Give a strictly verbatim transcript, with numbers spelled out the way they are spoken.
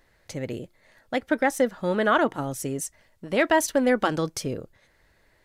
activity. Like Progressive home and auto policies, they're best when they're bundled too.